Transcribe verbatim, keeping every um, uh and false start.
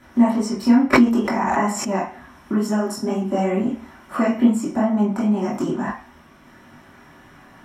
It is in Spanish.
La recepción crítica hacia Results May Vary fue principalmente negativa.